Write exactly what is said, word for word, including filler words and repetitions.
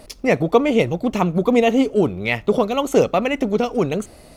เนี่ยกูก็ไม่เห็นเพราะกูทำกูก็มีหน้าที่อุ่นไงทุกคนก็ต้องเสิร์ฟป่ะไม่ได้ถึงกูทั้งอุ่นทั้ง